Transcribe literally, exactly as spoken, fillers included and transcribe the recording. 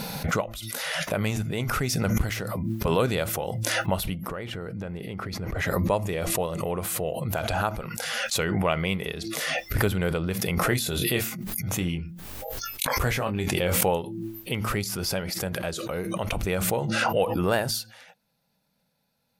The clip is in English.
drops. That means that the increase in the pressure below the airfoil must be greater than the increase in the pressure above the airfoil in order for that to happen. So what I mean is, because we know the lift increases, if the pressure underneath the airfoil increases to the same extent as on top of the airfoil, or less,